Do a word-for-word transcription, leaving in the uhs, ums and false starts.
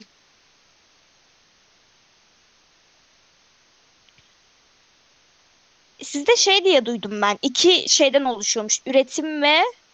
Sizde şey diye duydum ben. İki şeyden oluşuyormuş. Üretim ve